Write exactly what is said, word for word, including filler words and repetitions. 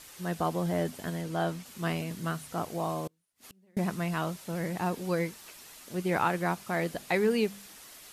my bobbleheads, and I love my mascot walls, either at my house or at work with your autograph cards. I really